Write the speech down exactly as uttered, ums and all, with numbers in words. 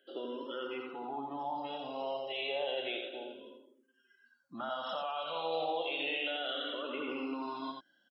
بخروجوا من دياركم ما فعلوه إلا قليل